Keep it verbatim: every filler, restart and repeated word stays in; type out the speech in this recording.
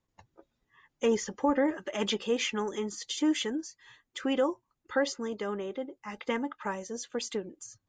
A supporter of educational institutions, Tweedale personally donated academic prizes for students.